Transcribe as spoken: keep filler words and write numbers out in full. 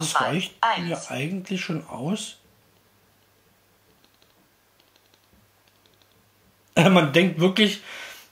Das reicht mir eigentlich schon aus. Man denkt wirklich,